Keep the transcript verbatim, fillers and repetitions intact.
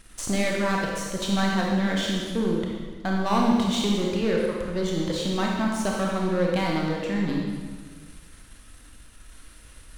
snared rabbits that she might have nourishing food, and longed to shoot a deer for provision that she might not suffer hunger again on the journey.